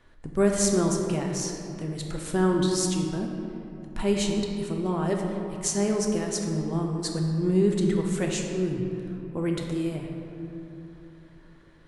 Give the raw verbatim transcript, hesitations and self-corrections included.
The breath smells of gas. There is profound stupor. The patient, if alive, exhales gas from the lungs when moved into a fresh room or into the air.